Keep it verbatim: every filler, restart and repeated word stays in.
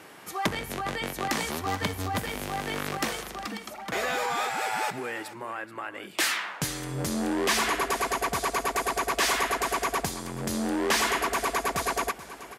You know what? Where's my money?